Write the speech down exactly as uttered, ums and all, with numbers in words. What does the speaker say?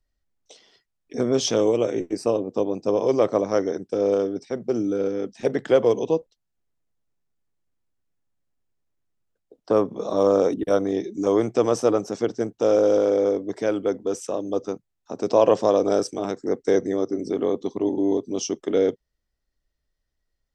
يا باشا ولا اي صعب. طبعا انت بقول لك على حاجه، انت بتحب ال... بتحب الكلاب او القطط؟ طب آه، يعني لو انت مثلا سافرت انت بكلبك بس عامه، هتتعرف على ناس معاها كلاب تاني وهتنزلوا وتخرجوا وتمشوا الكلاب.